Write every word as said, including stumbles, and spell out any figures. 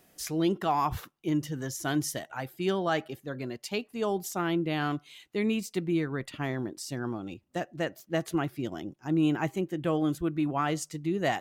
slink off into the sunset. I feel like if they're going to take the old sign down, there needs to be a retirement ceremony. That that's that's my feeling. I mean, I think the Dolans would be wise to do that.